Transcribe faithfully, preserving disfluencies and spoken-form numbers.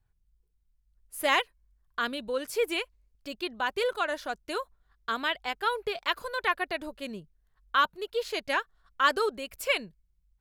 Sir, আমি বলছি যে টিকিট বাতিল করা সত্ত্বেও আমার অ্যাকাউন্টে এখনও টাকাটা ঢোকেনি। আপনি কি সেটা আদৌ দেখছেন?